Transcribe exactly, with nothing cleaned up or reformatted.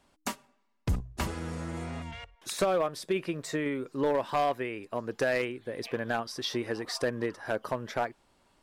So I'm speaking to Laura Harvey on the day that it's been announced that she has extended her contract.